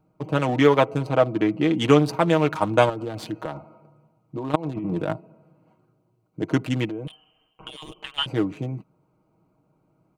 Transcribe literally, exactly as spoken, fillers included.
못하는 우리와 같은 사람들에게 이런 사명을 감당하게 하실까? 놀라운 일입니다. 그 비밀은 세우신